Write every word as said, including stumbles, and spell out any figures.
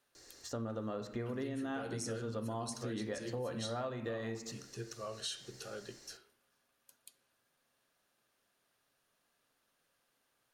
some of the most guilty in that, because as a master you get taught in your early days to